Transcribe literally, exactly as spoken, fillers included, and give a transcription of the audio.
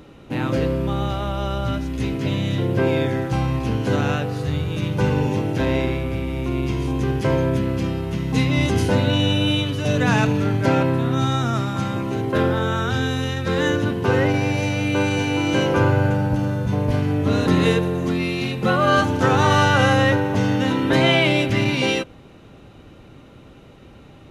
Now it must be ten years since I've seen your face. It seems that I've forgotten the time and the place. But if we both try, then maybe